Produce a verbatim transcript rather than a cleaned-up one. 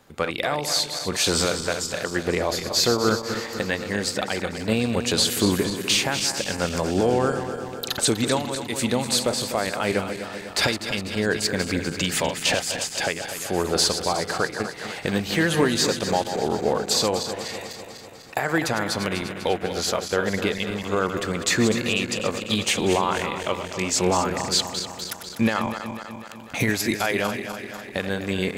everybody else, which is a, that's the everybody else in the server, and then here's the item name, which is food chest, and then the lore. So if you don't if you don't specify an item type in here, it's going to be the default chest type for the supply crate. And then here's where you set the multiple rewards. So every time somebody opens this up, they're going to get anywhere between two and eight of each line of these lines. Now, here's the item, and then the